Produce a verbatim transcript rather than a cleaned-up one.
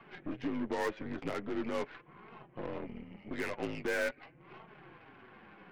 The junior varsity is not good enough. Um, we got to own that.